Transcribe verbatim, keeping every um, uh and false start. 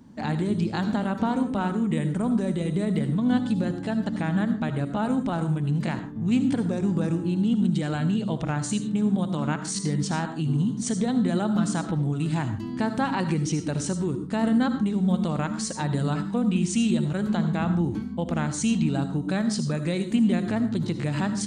ada di antara paru-paru dan rongga dada dan mengakibatkan tekanan pada paru-paru meningkat. Winter baru-baru ini menjalani operasi pneumotoraks dan saat ini sedang dalam masa pemulihan, kata agensi tersebut. Karena pneumotoraks adalah kondisi yang rentan kambuh, operasi dilakukan sebagai tindakan pencegahan